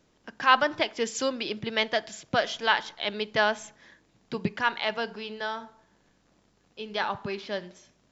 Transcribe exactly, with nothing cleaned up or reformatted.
A carbon tax will soon be implemented to spur large emitters to become ever greener in their operations